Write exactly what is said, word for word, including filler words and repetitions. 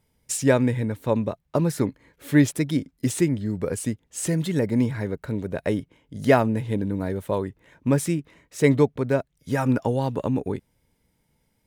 ꯌꯥꯝꯅ ꯍꯦꯟꯅ ꯐꯝꯕ ꯑꯃꯁꯨꯡ ꯐ꯭ꯔꯤꯖꯇꯒꯤ ꯏꯁꯤꯡ ꯌꯨꯕ ꯑꯁꯤ ꯁꯦꯝꯖꯤꯜꯂꯒꯅꯤ ꯍꯥꯏꯕ ꯈꯪꯕꯗ ꯑꯩ ꯌꯥꯝꯅ ꯍꯦꯟꯅ ꯅꯨꯡꯉꯥꯏꯕ ꯐꯥꯎꯏ; ꯃꯁꯤ ꯁꯦꯡꯗꯣꯛꯄꯗ ꯌꯥꯝꯅ ꯑꯋꯥꯕ ꯑꯃ ꯑꯣꯏ꯫